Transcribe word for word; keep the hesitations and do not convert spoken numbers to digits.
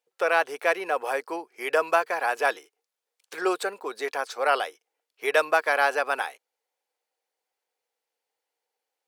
उत्तराधिकारी नभएको हिडम्बाका राजाले त्रिलोचनको जेठा छोरालाई हिडम्बाका राजा बनाए।